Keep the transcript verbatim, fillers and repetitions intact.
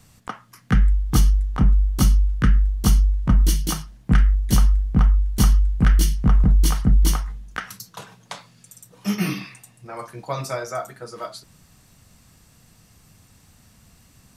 Now I can quantize that because I've actually